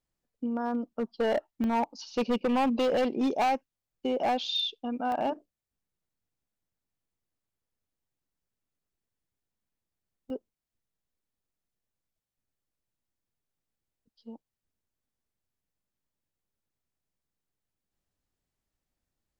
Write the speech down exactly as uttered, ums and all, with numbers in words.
Man, ok. Non, ça s'écrit comment? B L I A T H M A R? Ok.